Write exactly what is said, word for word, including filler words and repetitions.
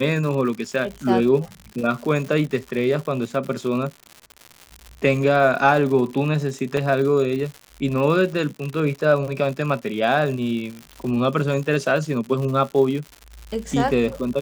menos o lo que sea. Exacto. Luego te das cuenta y te estrellas cuando esa persona tenga algo, tú necesites algo de ella, y no desde el punto de vista únicamente material, ni como una persona interesada, sino pues un apoyo. Exacto. Y te des cuenta